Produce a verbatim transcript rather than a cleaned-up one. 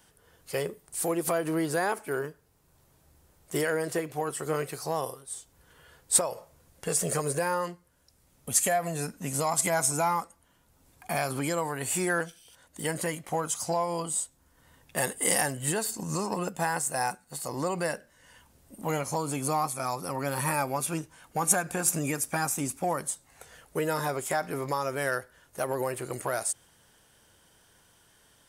Okay, forty-five degrees after, the air intake ports are going to close. So, piston comes down, we scavenge the exhaust gases out. As we get over to here, the intake ports close, and, and just a little bit past that, just a little bit, we're going to close the exhaust valves, and we're going to have, once we once that piston gets past these ports, we now have a captive amount of air that we're going to compress.